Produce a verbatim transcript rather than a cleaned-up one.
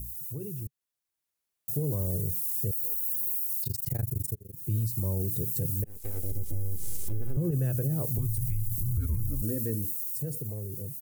What did you pull on to help you just tap into that beast mode to, to map out everything? And not only map it out, but to be literally a living testimony of